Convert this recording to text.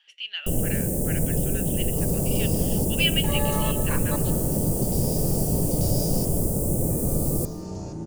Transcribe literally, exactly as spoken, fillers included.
destinado para para personas en esa condición. Obviamente que si tratamos